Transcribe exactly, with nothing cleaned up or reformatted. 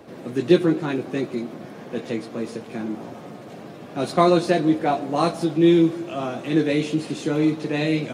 of the different kind of thinking that takes place at Kennemal. As Carlos said, we've got lots of new uh, innovations to show you today.